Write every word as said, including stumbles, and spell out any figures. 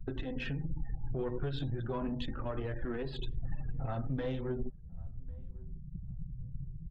hypertension or a person who's gone into cardiac arrest uh, may